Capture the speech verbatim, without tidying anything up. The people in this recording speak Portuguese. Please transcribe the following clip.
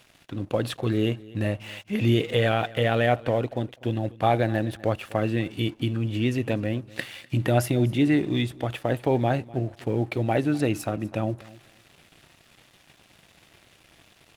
Tu não pode escolher, né? Ele é, a- é aleatório quando tu não paga, né? No Spotify e, e no Deezer também. Então, assim, o Deezer, o Spotify foi o mais, o- foi o que eu mais usei, sabe? Então,